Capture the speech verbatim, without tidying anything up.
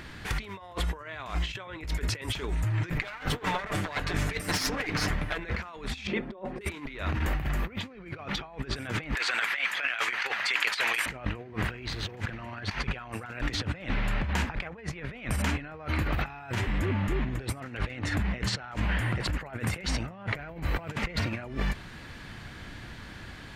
fifty miles per hour, showing its potential. The guards were modified to fit the slicks, and the car was shipped off to India. Originally we got told there's an event. There's an event, so you know, we booked tickets and we got all the visas organised to go and run at this event. Okay, where's the event? You know, like, uh, there's not an event. It's um, it's private testing. Oh, okay, well, private testing. You know,